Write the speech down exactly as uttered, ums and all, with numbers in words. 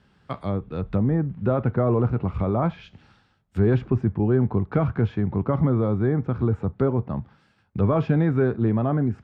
תמיד דעת הקהל הולכת לחלש, ויש פה סיפורים כל כך קשים, כל כך מזעזעים, צריך לספר אותם. דבר שני זה להימנע ממספרים.